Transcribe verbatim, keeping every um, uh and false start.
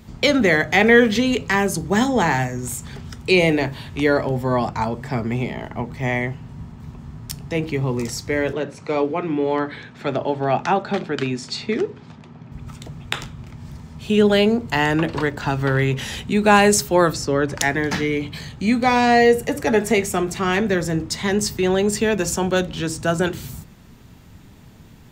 in their energy as well as in your overall outcome here, okay? Thank you, Holy Spirit. Let's go one more for the overall outcome for these two. Healing and recovery. You guys, Four of Swords energy. You guys, it's going to take some time. There's intense feelings here that somebody just doesn't